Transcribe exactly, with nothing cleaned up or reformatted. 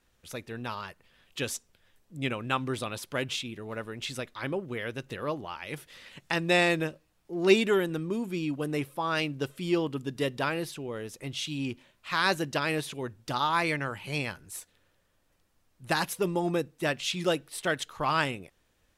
It's like they're not just, you know, numbers on a spreadsheet or whatever. And she's like, I'm aware that they're alive. And then later in the movie, when they find the field of the dead dinosaurs and she has a dinosaur die in her hands, that's the moment that she like starts crying.